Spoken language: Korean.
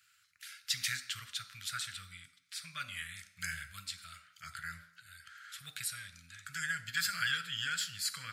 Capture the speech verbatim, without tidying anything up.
지금 제 졸업 작품도 사실 저기 선반 위에 네. 먼지가 아 그래요? 네, 소복히 쌓여 있는데. 근데 그냥 미대생 아니라도 이해할 수 있을 것